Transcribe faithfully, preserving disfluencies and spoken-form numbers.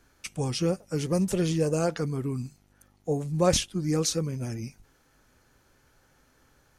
i la seva esposa es van traslladar a Camerun, on va estudiar al seminari.